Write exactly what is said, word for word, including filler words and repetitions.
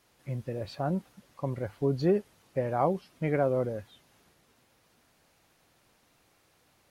Interessant com refugi per aus migradores.